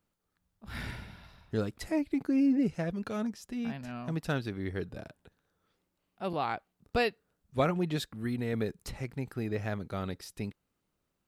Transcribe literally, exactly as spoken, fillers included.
You're like, technically, they haven't gone extinct. I know. How many times have you heard that? A lot. But why don't we just rename it, technically, they haven't gone extinct?